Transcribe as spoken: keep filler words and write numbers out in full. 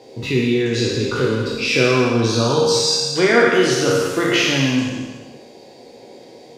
Two years if we couldn't show results. Where is the friction